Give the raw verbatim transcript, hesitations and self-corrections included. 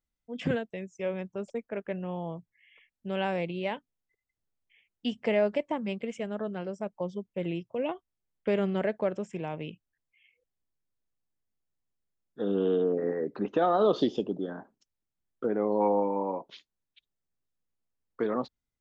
mucho la atención, entonces creo que no, no la vería. Y creo que también Cristiano Ronaldo sacó su película, pero no recuerdo si la vi. Eh, Cristiano Ronaldo sí sé que tiene, pero, pero no sé.